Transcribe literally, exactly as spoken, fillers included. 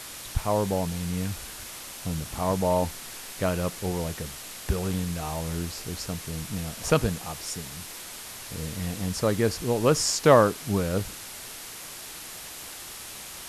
Powerball Mania, when the Powerball got up over like a billion dollars or something, you know, something obscene. And, and so I guess, well, let's start with